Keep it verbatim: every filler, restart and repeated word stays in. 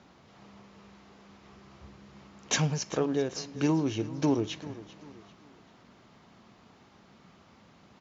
Там исправляются белухи, дурочка.